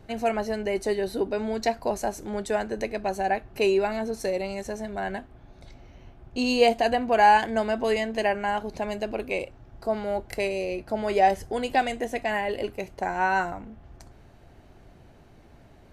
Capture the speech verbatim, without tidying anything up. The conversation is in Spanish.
información. De hecho, yo supe muchas cosas mucho antes de que pasara que iban a suceder en esa semana. Y esta temporada no me he podido enterar nada justamente porque como que como ya es únicamente ese canal el que está